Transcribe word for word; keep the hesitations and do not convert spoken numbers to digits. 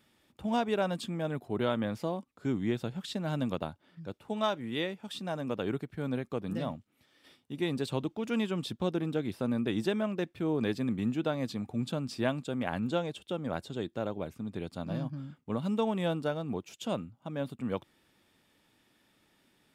통합이라는 측면을 고려하면서 그 위에서 혁신을 하는 거다. 그러니까 통합 위에 혁신하는 거다. 이렇게 표현을 했거든요. 네. 이게 이제 저도 꾸준히 좀 짚어드린 적이 있었는데 이재명 대표 내지는 민주당의 지금 공천 지향점이 안정에 초점이 맞춰져 있다라고 말씀을 드렸잖아요. 음흠. 물론 한동훈 위원장은 뭐 추천하면서 좀 역